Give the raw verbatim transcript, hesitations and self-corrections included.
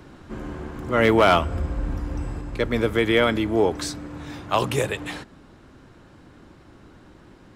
Very well. Get me the video and he walks. I'll get it.